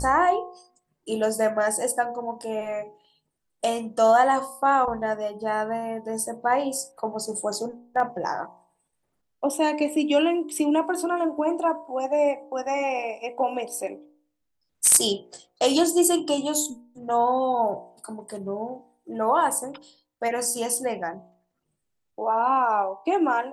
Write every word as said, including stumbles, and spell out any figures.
Sai y los demás están como que en toda la fauna de allá de, de ese país como si fuese una plaga. O sea que si yo lo en- si una persona lo encuentra, puede, puede eh, comérselo. Sí, ellos dicen que ellos no, como que no lo hacen, pero sí es legal. Wow, qué mal.